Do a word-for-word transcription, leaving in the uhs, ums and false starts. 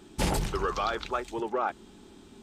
The revived flight will arrive.